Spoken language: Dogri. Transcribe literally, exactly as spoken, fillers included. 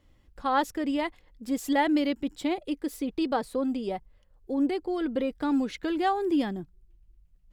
खास करियै जिसलै मेरे पिच्छें इक सिटी बस्स होंदी ऐ। उं'दे कोल ब्रेकां मुश्कल गै होंदियां न।